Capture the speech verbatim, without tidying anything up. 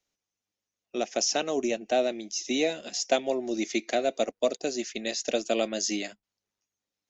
La façana orientada a migdia està molt modificada per portes i finestres de la masia.